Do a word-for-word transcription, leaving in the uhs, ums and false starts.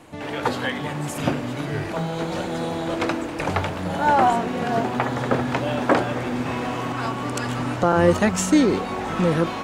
ไปแท็กซี่นี่ครับ